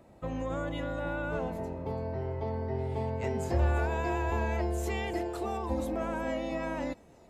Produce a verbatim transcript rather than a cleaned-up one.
Someone you loved, and I